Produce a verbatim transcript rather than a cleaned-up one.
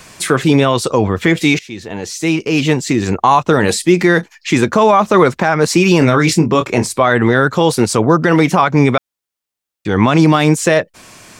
For females over fifty, she's an estate agent, she's an author and a speaker. She's a co-author with Pat Mesiti in the recent book Inspired Miracles. And so we're going to be talking about your money mindset,